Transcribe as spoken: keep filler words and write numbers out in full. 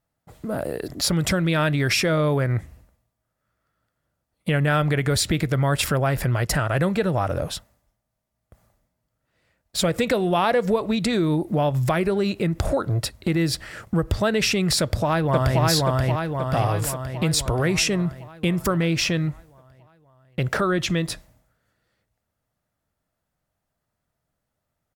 uh, someone turned me on to your show and, you know, now I'm going to go speak at the March for Life in my town. I don't get a lot of those. So I think a lot of what we do, while vitally important, it is replenishing supply lines supply line, of supply inspiration, line, information, encouragement.